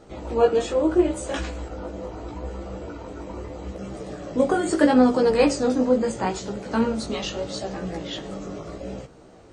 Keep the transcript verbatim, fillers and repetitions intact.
Вот наша луковица. Луковицу, когда молоко нагреется, нужно будет достать, чтобы потом смешивать все там дальше.